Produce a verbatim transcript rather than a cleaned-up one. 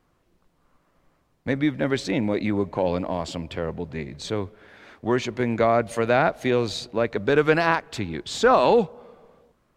Maybe you've never seen what you would call an awesome, terrible deed. So worshiping God for that feels like a bit of an act to you. So